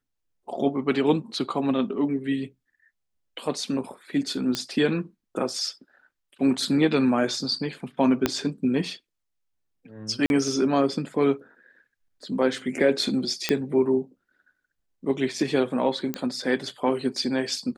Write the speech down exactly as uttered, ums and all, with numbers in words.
grob über die Runden zu kommen und dann irgendwie trotzdem noch viel zu investieren. Das funktioniert dann meistens nicht, von vorne bis hinten nicht. Mhm. Deswegen ist es immer sinnvoll, zum Beispiel Geld zu investieren, wo du wirklich sicher davon ausgehen kannst, hey, das brauche ich jetzt die nächsten